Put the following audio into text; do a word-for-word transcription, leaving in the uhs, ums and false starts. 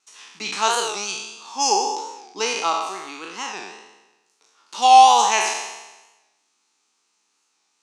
because of the hope laid up for you in heaven. Paul has